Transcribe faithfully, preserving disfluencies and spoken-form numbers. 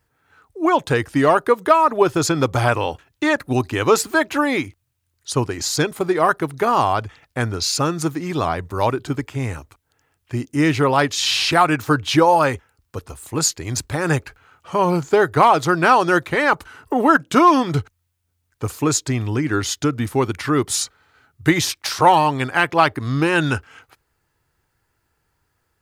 "We'll take the Ark of God with us in the battle. It will give us victory." So they sent for the Ark of God, and the sons of Eli brought it to the camp. The Israelites shouted for joy, but the Philistines panicked. "Oh, their gods are now in their camp. We're doomed." The Philistine leaders stood before the troops. "Be strong and act like men.